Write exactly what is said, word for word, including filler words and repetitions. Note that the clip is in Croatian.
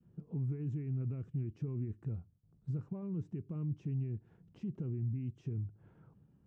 obvezuje i nadahnjuje čovjeka. Zahvalnost je pamćenje čitavim bićem.